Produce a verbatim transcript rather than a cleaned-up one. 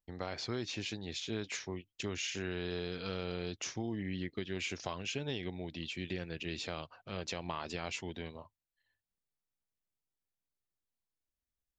明白，所以其实你是出就是呃出于一个就是防身的一个目的去练的这项呃叫马家术，对吗？